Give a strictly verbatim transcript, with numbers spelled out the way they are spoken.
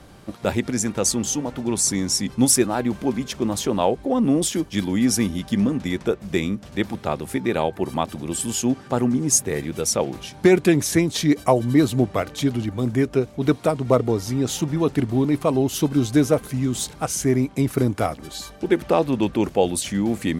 da representação sul-mato-grossense no cenário político nacional, com anúncio de Luiz Henrique Mandetta, D E M, deputado federal por Mato Grosso do Sul, para o Ministério da Saúde. Pertencente ao mesmo partido de Mandetta, o deputado Barbosinha subiu à tribuna e falou sobre os desafios a serem enfrentados. O deputado doutor Paulo Schiuff,